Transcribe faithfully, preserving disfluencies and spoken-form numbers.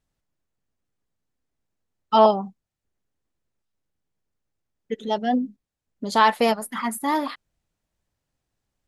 اه، زيت لبن. مش عارفاها بس حاساها.